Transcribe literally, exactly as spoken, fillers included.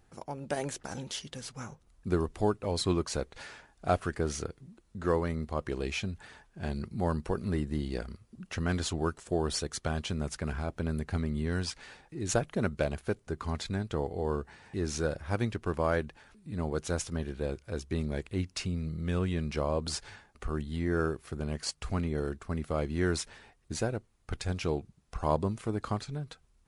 on banks' balance sheet as well. The report also looks at Africa's uh, growing population and, more importantly, the um, tremendous workforce expansion that's going to happen in the coming years. Is that going to benefit the continent, or, or is uh, having to provide, you know, what's estimated as, as being like eighteen million jobs per year for the next twenty or twenty-five years, is that a potential problem for the continent?